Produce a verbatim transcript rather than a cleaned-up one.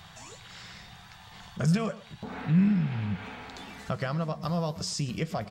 Let's do it. Mm. Okay, I'm about, I'm about to see if I can.